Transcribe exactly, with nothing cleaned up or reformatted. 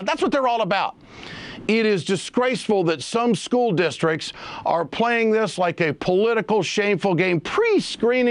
That's what they're all about. It is disgraceful that some school districts are playing this like a political, shameful game, pre-screening